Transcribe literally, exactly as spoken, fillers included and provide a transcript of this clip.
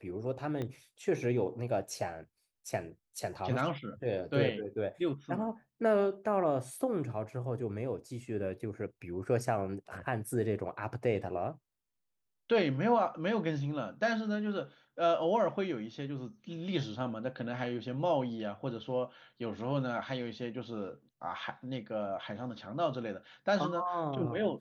比如说他们确实有那个遣遣遣唐遣唐使，对对对对，对。六次嘛。然后那到了宋朝之后就没有继续的，就是比如说像汉字这种 update 了。对，没有啊，没有更新了。但是呢，就是呃，偶尔会有一些就是历史上嘛，那可能还有一些贸易啊，或者说有时候呢，还有一些就是啊海那个海上的强盗之类的。但是呢，就没哦，有